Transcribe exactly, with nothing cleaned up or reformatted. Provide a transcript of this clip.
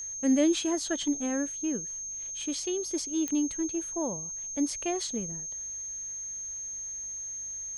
And then she has such an air of youth. She seems this evening twenty-four, and scarcely that.